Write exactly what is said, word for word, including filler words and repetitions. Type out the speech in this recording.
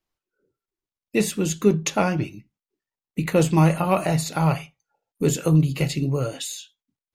This was good timing, because my R S I was only getting worse.